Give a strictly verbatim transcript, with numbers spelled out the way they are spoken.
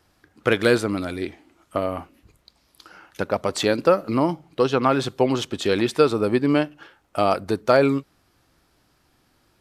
преглеждаме, нали, а, така пациента, но този анализ е помощ за специалиста, за да видим а, детайлно